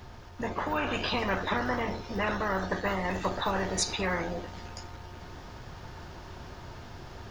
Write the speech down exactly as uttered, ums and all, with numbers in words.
McCoy became a permanent member of the band for part of this period.